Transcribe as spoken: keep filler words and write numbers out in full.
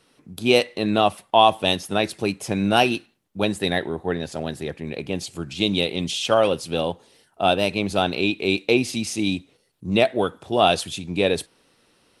get enough offense. The Knights play tonight, Wednesday night. We're recording this on Wednesday afternoon against Virginia in Charlottesville. Uh, that game's on a- a- A C C Network Plus, which you can get as